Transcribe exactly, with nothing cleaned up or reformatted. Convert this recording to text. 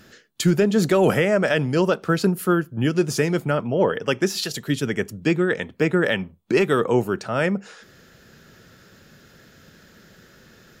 to then just go ham and mill that person for nearly the same, if not more. Like, this is just a creature that gets bigger and bigger and bigger over time.